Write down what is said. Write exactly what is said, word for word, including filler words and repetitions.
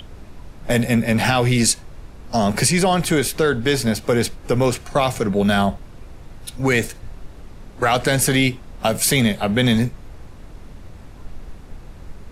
and, and, and how he's, um, because he's on to his third business, but it's the most profitable now with route density. I've seen it. I've been in